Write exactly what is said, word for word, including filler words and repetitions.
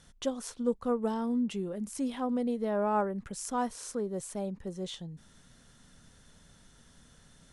Just look around you and see how many there are in precisely the same position.